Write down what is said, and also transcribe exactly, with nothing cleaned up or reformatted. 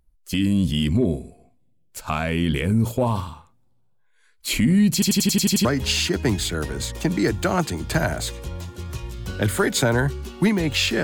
金已木，采莲花。Right shipping service can be a daunting task. At Freight Center, we make ships